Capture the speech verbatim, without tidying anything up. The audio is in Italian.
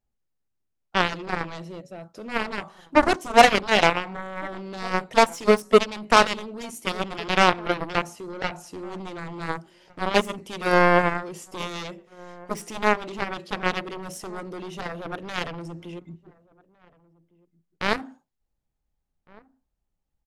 Ah, il nome, sì, esatto. No, no, ma forse sai che noi eravamo un eh, classico sperimentale linguistico, quindi non eravamo proprio classico classico, quindi non, non ho mai sentito questi, questi nomi, diciamo, per chiamare primo e secondo liceo, cioè per noi erano semplicemente... Eh?